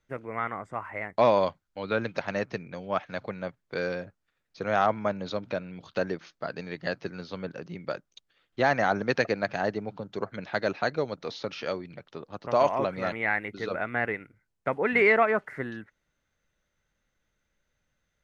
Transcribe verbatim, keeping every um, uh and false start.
بمعنى اصح يعني. اه موضوع الامتحانات ان هو احنا كنا في ثانوية عامة النظام كان مختلف، بعدين رجعت للنظام القديم بعد. يعني علمتك انك عادي ممكن تروح من حاجة لحاجة وما تأثرش قوي، انك تت- هتتأقلم تتأقلم يعني. يعني بالظبط. تبقى مرن. طب قول لي ايه رأيك في ال...